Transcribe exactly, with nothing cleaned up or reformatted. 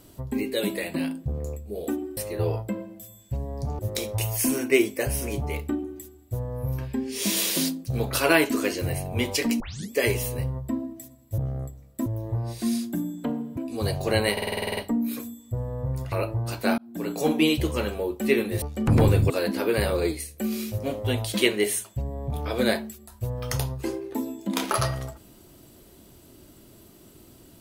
入れたみたいなもうですけど、激痛で痛すぎて、もう辛いとかじゃないです。めちゃくちゃ痛いですね。もうね、これね、方、これコンビニとかでも売ってるんです。もうね、これね、食べない方がいいです。本当に危険です。危ない。